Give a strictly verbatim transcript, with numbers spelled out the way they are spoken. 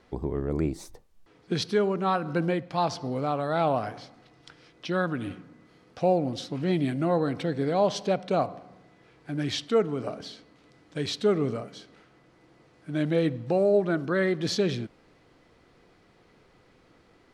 who were released. This deal would not have been made possible without our allies. Germany, Poland, Slovenia, Norway, and Turkey, they all stepped up, and they stood with us. They stood with us, and they made bold and brave decisions.